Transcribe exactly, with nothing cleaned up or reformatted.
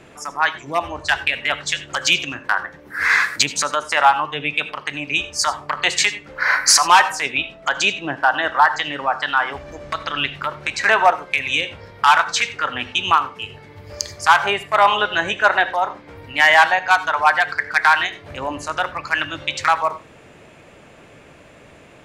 सभा युवा मोर्चा के अध्यक्ष अजीत मेहता ने, जिप सदस्य रानो देवी के प्रतिनिधि सह प्रतिष्ठित समाज सेवी अजीत मेहता ने राज्य निर्वाचन आयोग को पत्र लिखकर पिछड़े वर्ग के लिए आरक्षित करने की मांग की है। साथ ही इस पर अमल नहीं करने पर न्यायालय का दरवाजा खटखटाने एवं सदर प्रखंड में पिछड़ा वर्ग